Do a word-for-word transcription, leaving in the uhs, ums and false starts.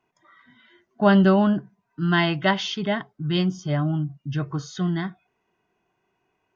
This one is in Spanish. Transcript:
Cuando un Maegashira vence a un yokozuna.